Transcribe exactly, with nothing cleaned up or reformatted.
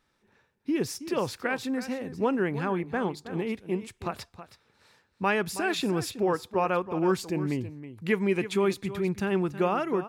He is still, he is still scratching his head, his wondering, wondering how he bounced how he bounced an eight-inch putt. putt. My obsession, My obsession with sports brought out the worst, the worst in, me. in me. Give me the Give choice me the between time with God or